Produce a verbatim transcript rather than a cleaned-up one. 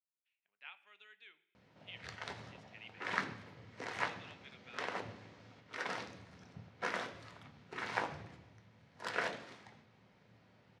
And without further ado, here is Kenny Baker. A little bit about